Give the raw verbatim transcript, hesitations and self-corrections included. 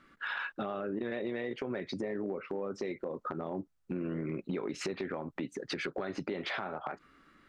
呃，因为因为中美之间如果说这个可能嗯有一些这种比较就是关系变差的话，